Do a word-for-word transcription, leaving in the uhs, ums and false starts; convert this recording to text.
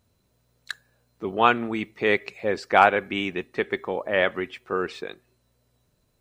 The one we pick has got to be the typical average person.